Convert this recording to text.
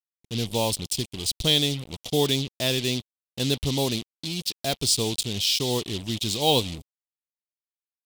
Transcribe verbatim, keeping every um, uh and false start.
It involves meticulous planning, recording, editing, and then promoting each episode to ensure it reaches all of you.